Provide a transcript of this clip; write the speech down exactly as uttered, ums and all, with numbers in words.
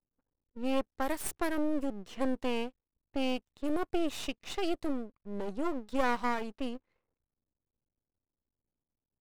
ये परस्परं युध्यन्ते ते किमपि शिक्षयितुं न योग्याः इति